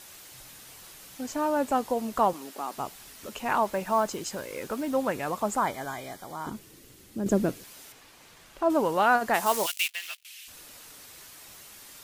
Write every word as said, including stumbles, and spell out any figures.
รสชาติมันจะกลมกล่อมกว่าแบบแค่เอาไปทอดเฉยๆก็ไม่รู้เหมือนกันว่าเขาใส่อะไรอะแต่ว่ามันจะแบบถ้าสมมติว่าไก่ทอดปกติเป็นแบบ